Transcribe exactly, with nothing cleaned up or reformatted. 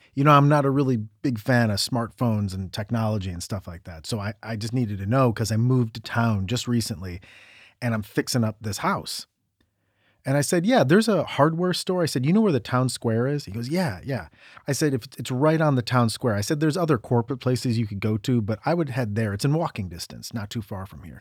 you know, I'm not a really big fan of smartphones and technology and stuff like that. So I, I just needed to know because I moved to town just recently and I'm fixing up this house. And I said, yeah, there's a hardware store. I said, you know where the town square is? He goes, yeah, yeah. I said, if it's right on the town square. I said, there's other corporate places you could go to, but I would head there. It's in walking distance, not too far from here.